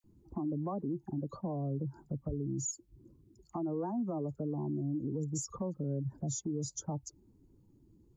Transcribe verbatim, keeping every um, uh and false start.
on the body and called the police. On arrival of the lawmen, it was discovered that she was chopped